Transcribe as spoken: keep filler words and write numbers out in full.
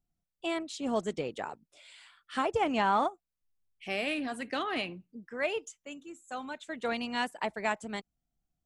and she holds a day job. Hi, Danielle. Hey, how's it going? Great. Thank you so much for joining us. I forgot to mention